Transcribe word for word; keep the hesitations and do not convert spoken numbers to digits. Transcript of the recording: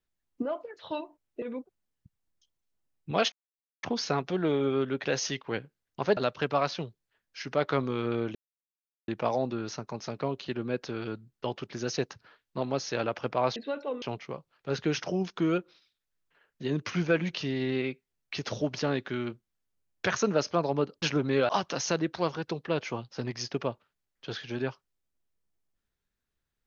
Non, pas trop. Et beaucoup. Moi, je trouve que c'est un peu le, le classique, ouais. En fait, la préparation. Je suis pas comme euh, les les parents de cinquante-cinq ans qui le mettent euh, dans toutes les assiettes. Non, moi, c'est à la préparation, Et toi, t'en mets. tu vois. Parce que je trouve que il y a une plus-value qui est, qui est trop bien et que personne va se plaindre en mode je le mets, ah, t'as salé poivré ton plat, tu vois. Ça n'existe pas. Tu vois ce que je veux dire?